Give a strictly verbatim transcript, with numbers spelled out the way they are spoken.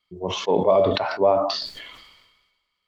فوق بعض وتحت بعض.